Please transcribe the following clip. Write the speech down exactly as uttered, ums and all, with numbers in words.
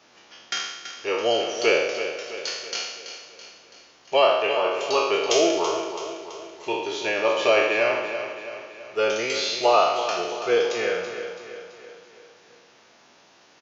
it won't fit. But if I flip it over, flip the stand upside down, then these slots will fit in